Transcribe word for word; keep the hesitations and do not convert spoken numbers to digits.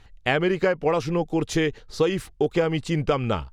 আমেরিকায় পড়াশোনা করছে সইফ ওকে আমি চিনতাম না